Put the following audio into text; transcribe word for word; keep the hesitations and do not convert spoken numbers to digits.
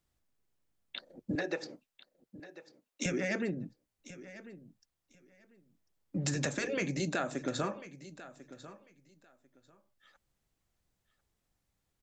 ده ده ده ده يا يا ابني، يا يا ابني، ده, ده فيلم جديد ده على فكره، صح؟ فيلم جديد ده على فكره، صح؟